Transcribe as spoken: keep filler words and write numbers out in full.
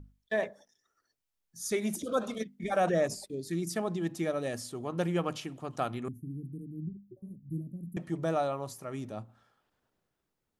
Cioè, se iniziamo a dimenticare adesso, se iniziamo a dimenticare adesso, quando arriviamo a cinquanta anni non ci ricorderemo nulla della parte più bella della nostra vita.